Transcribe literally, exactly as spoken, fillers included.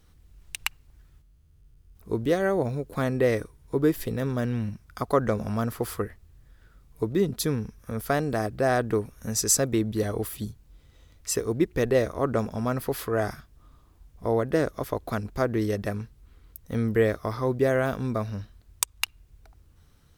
Obiara wɔ ho kwan dɛ obefi ne man mu akɔdɔm ɔman fofor. Obi ntum mfa ndaadaa do nsesa beebi a ofi. Sɛ obi pɛ dɛ ɔdɔm ɔman fofor a, ɔwɔ dɛ ɔfa kwan pa do yɛ dɛm mbrɛ ɔhaw biara mba ho.